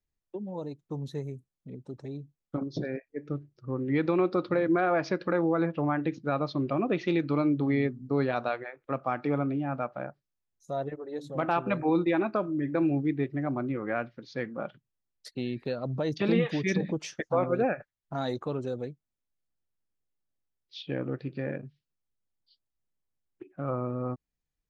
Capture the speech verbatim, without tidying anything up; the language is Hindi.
तुम और एक तुमसे ही, ये तो था ही। तुमसे, ये तो थो- ये दोनों तो थोड़े, मैं वैसे थोड़े वो वाले रोमांटिक ज्यादा सुनता हूँ ना, तो इसीलिए तुरंत दो ये हम्म, दो याद आ गए, थोड़ा पार्टी वाला नहीं याद आ पाया। सारे बढ़िया बट सॉन्ग थे आपने भाई। बोल दिया ना, तो अब एकदम मूवी देखने का मन ही हो गया आज फिर से एक बार। ठीक है, अब भाई तुम चलिए फिर पूछो कुछ। एक हाँ और हो भाई। जाए। हाँ, एक और हो जाए भाई। चलो ठीक है।